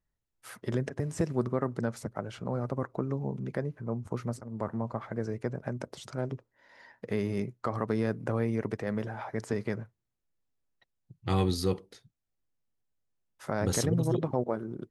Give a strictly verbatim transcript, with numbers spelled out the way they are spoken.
اللي انت تنزل وتجرب بنفسك، علشان هو يعتبر كله ميكانيكا، اللي هو مفيهوش مثلا برمجة حاجة زي كده. لا، انت بتشتغل إيه، كهربيات، دواير بتعملها، حاجات زي كده. اه بالظبط. بس فكلمني برضه برضه هو